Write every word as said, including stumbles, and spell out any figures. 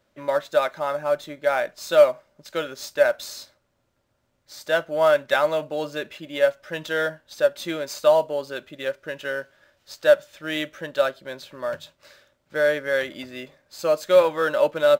March dot com how-to guide. So let's go to the steps. Step one, download Bullzip P D F printer. Step two, install Bullzip P D F printer. Step three, print documents from March. Very, very easy. So let's go over and open up